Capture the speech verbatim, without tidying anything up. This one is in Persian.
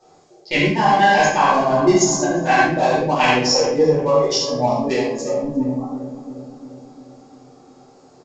یعنی همه از توانمندی سیستم ذهنی برای مهیاسازی رفاه اجتماعی و انسانی